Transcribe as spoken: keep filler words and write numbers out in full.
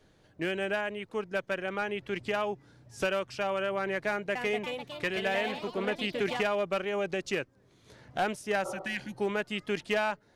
نوێنەرانی کورد لە پەرلەمانی تورکیا و سەرۆک شاوەڕێوانیەکان دەکەین کە لەلایەن حکوومەتی تورکیاوە بەڕێوە دەچێت. ئەم سیاسەتەی حکوومەتی تورکیا